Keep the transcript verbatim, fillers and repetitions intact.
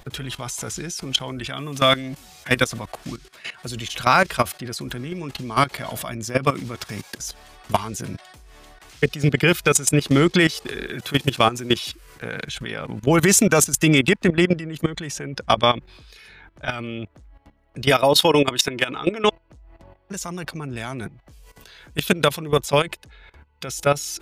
natürlich, was das ist und schauen dich an und sagen, hey, das ist aber cool. Also die Strahlkraft, die das Unternehmen und die Marke auf einen selber überträgt, ist Wahnsinn. Mit diesem Begriff, das ist nicht möglich, äh, tue ich mich wahnsinnig äh, schwer. Wohl wissen, dass es Dinge gibt im Leben, die nicht möglich sind, aber ähm, die Herausforderung habe ich dann gern angenommen. Alles andere kann man lernen. Ich bin davon überzeugt, dass das